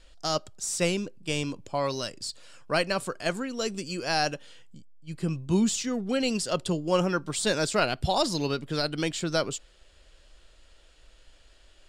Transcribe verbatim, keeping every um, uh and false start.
up same game parlays. Right now, for every leg that you add, you can boost your winnings up to one hundred percent. That's right. I paused a little bit because I had to make sure that was